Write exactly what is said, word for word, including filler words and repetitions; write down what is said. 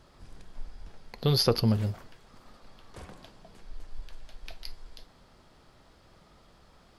¿Dónde estás tú, Mariano?